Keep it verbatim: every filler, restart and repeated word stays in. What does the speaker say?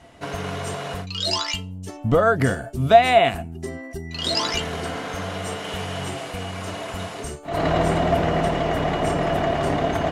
Burger, van.